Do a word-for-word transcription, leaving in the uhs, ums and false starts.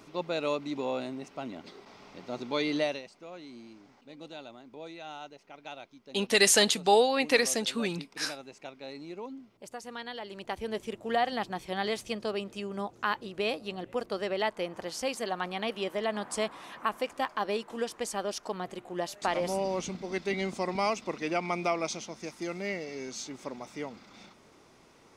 pero vivo en España. Entonces voy a leer esto y vengo de Alemania. Voy a descargar aquí. Interesante boa, interesante ruim. Esta semana la limitación de circular en las nacionales ciento veintiuno A y B y en el puerto de Velate entre seis de la mañana y diez de la noche afecta a vehículos pesados con matrículas pares. Estamos un poquitín informados porque ya han mandado las asociaciones información.